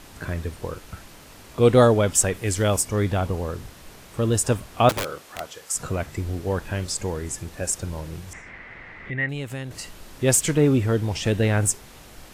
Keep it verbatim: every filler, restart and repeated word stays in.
kind of work. Go to our website, israel story dot org, for a list of other projects collecting wartime stories and testimonies. In any event, yesterday we heard Moshe Dayan's